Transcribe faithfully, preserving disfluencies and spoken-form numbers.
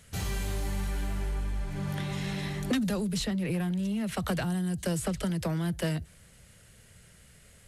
نبدأ بالشأن الإيراني، فقد أعلنت سلطنة عمان